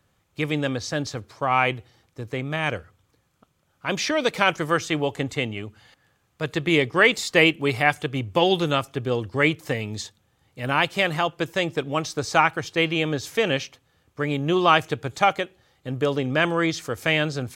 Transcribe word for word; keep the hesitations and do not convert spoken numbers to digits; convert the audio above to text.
giving them a sense of pride that they matter. I'm sure the controversy will continue, but to be a great state, we have to be bold enough to build great things, and I can't help but think that once the soccer stadium is finished, bringing new life to Pawtucket and building memories for fans and